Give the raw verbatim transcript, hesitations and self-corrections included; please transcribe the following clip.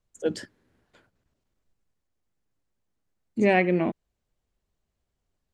Ja, genau.